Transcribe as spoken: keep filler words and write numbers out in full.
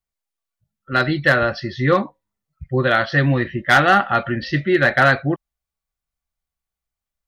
La dita decisió podrà ser modificada al principi de cada curs.